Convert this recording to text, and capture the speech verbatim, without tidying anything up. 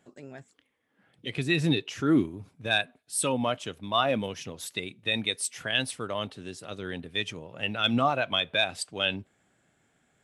something with. Yeah, because isn't it true that so much of my emotional state then gets transferred onto this other individual? And I'm not at my best when